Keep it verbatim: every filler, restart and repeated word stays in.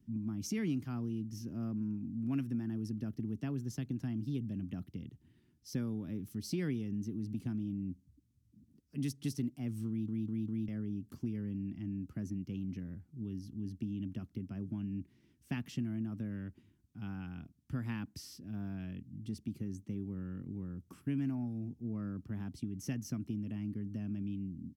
my Syrian colleagues, um, one of the men I was abducted with, that was the second time he had been abducted. So uh, for Syrians, it was becoming just just an every very clear and, and present danger was was being abducted by one faction or another, uh, perhaps uh, just because they were were criminal, or perhaps you had said something that angered them. I mean,